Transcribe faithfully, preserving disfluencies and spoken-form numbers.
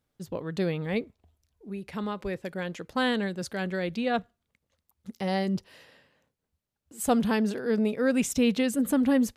is what we're doing, right? We come up with a grander plan or this grander idea, and sometimes in the early stages, and sometimes